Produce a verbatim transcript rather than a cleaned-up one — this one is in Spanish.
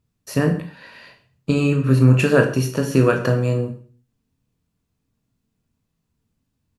sean, y pues muchos artistas igual también